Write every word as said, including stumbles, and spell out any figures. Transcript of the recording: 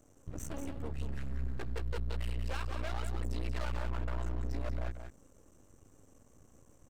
Sangue público. Já comeu umas mudinhas que ela vai mandar umas mudinhas pra cá.